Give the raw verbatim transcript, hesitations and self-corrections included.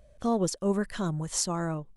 Paul was overcome with sorrow.